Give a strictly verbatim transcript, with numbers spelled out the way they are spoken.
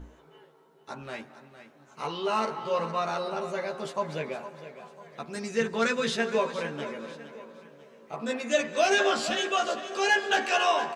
আর নাই। আল্লাহর দরবার, আল্লাহর জায়গা তো সব জায়গা। আপনি নিজের ঘরে বসে দোয়া করেন না কেন? আপনি নিজের ঘরে বসে ইবাদত করেন না কেন?